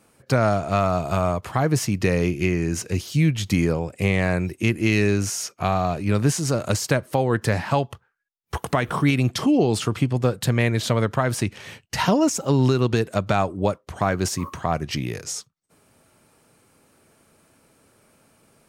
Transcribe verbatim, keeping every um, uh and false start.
Uh, uh, uh, Privacy Day is a huge deal, and it is, uh, you know, this is a, a step forward to help by creating tools for people to, to manage some of their privacy. Tell us a little bit about what Privacy Prodigy is.